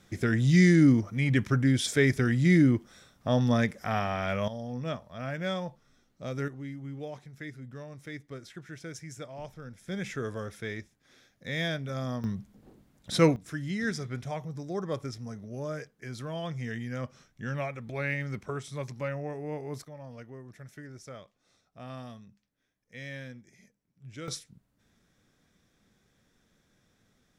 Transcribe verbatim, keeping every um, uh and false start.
faith, or you need to produce faith, or you, I'm like, I don't know. And I know uh, there, we, we walk in faith, we grow in faith, but Scripture says he's the author and finisher of our faith. And um, so for years I've been talking with the Lord about this. I'm like, what is wrong here? You know, you're not to blame. The person's not to blame. What, what, what's going on? Like, we're, we're trying to figure this out. Um, and just